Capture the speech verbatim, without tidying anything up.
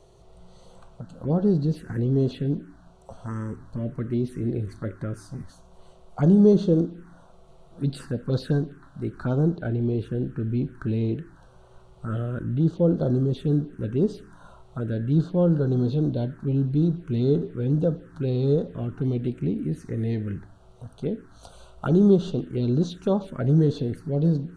Okay, what is this animation uh, properties in Inspector six? Animation which represent the current animation to be played. Uh, default animation, that is uh, the default animation that will be played when the play automatically is enabled. Okay, animation, a list of animations. What is